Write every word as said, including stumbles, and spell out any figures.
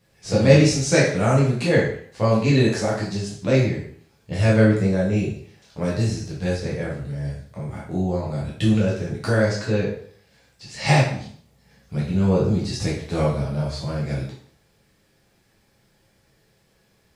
So maybe some sex, but I don't even care if I don't get it because I could just lay here and have everything I need. I'm like, this is the best day ever, man. I'm like, ooh, I don't gotta do nothing. The grass cut, just happy. I'm like, you know what? Let me just take the dog out now so I ain't gotta do